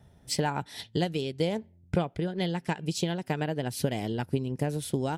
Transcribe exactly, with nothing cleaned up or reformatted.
se la, la vede proprio nella ca- vicino alla camera della sorella, quindi in casa sua